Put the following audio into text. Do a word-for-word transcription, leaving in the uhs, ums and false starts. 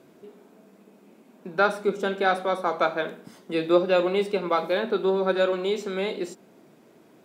दस क्वेश्चन के आसपास आता है। जो दो हज़ार उन्नीस की हम बात करें तो दो हज़ार उन्नीस में इस